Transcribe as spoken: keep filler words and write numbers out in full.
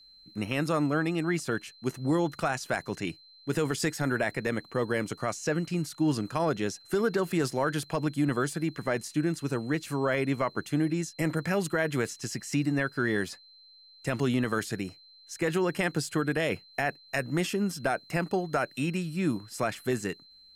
in hands-on learning and research with world-class faculty. With over six hundred academic programs across seventeen schools and colleges, Philadelphia's largest public university provides students with a rich variety of opportunities and propels graduates to succeed in their careers. Temple University. Schedule a campus tour today at admissions dot temple dot e d u slash visit.